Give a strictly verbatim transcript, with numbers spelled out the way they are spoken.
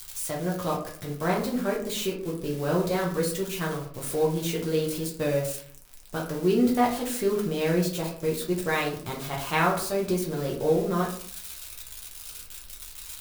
Seven o'clock, and Brandon hoped the ship would be well down Bristol Channel before he should leave his berth. But the wind that had filled Mary's jackboots with rain and had howled so dismally all night